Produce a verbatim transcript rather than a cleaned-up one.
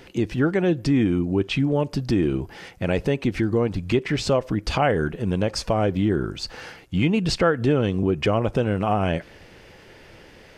If you're going to do what you want to do, and I think if you're going to get yourself retired in the next five years, you need to start doing what Jonathan and I